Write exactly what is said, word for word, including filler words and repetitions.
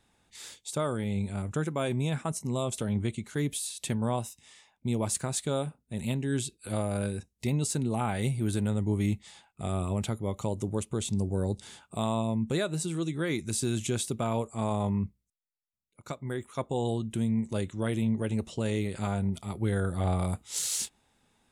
Starring, uh, directed by Mia Hansen-Løve, starring Vicky Krieps, Tim Roth, Mia Wasikowska, and Anders uh, Danielsen Lai. He was in another movie uh, I want to talk about called The Worst Person in the World. Um, but yeah, this is really great. This is just about um, a couple, married couple doing like writing writing a play on uh, where uh,